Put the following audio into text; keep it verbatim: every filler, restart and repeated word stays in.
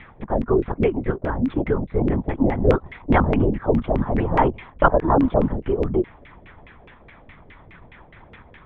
Căn cứ xác định dự toán chi thường xuyên ngân sách nhà nước năm hai nghìn không trăm hai mươi hai và các năm trong thời kỳ ổn định.